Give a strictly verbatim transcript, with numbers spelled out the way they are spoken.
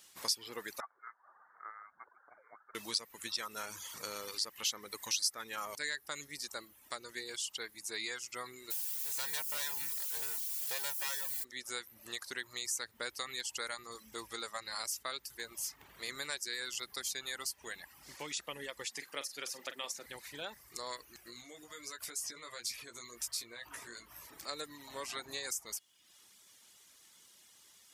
pasażerowie tam które były zapowiedziane, zapraszamy do korzystania. Tak jak pan widzi, tam panowie jeszcze, widzę, jeżdżą, zamiatają, dolewają, widzę w niektórych miejscach beton, jeszcze rano był wylewany asfalt, więc miejmy nadzieję, że to się nie rozpłynie. Boi się panu jakoś tych prac, które są tak na ostatnią chwilę? No, mógłbym zakwestionować jeden odcinek, ale może nie jest to